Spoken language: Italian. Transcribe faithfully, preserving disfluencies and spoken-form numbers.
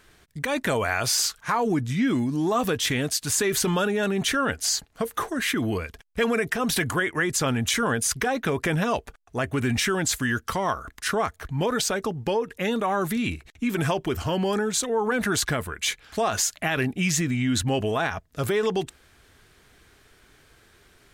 Geico asks, how would you love a chance to save some money on insurance? Of course you would. And when it comes to great rates on insurance, Geico can help. Like with insurance for your car, truck, motorcycle, boat, and R V. Even help with homeowners or renters coverage. Plus, add an easy-to-use mobile app available